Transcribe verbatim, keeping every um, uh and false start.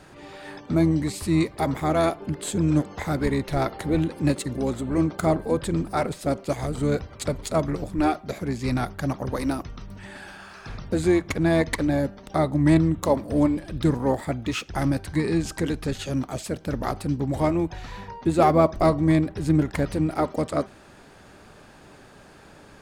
መንግስቲ አምሓራ ጽኑዕ ሓበሬታ ክብል ነጽግዎ ዝብሉን ካልኦትን አርእስታት ዝሓዙ ጸብጻብ ልኡኽና ድሕሪ ዜና ከነቕርቦ ኢና እዚ ቅነ ቅነ ጳጉሜን ከምኡውን ድሮ ሓድሽ ዓመት ግእዝ ክልተ ሽሕን ዓሰርተ ኣርባዕተ ብምዃኑ ብዛዕባ ጳጉሜን ዝምልከትን ኣቆጻጽ